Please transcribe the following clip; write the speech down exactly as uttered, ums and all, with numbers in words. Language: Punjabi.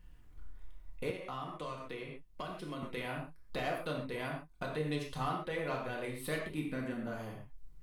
ਇਹ ਆਮ ਤੌਰ 'ਤੇ ਪੰਚਮੰਤਿਆਂ, ਧੈਵਤੰਤਿਆਂ ਅਤੇ ਨਿਸ਼ਠਾਂਤਯ ਰਾਗਾਂ ਲਈ ਸੈੱਟ ਕੀਤਾ ਜਾਂਦਾ ਹੈ।